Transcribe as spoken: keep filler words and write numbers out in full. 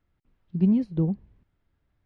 гнездо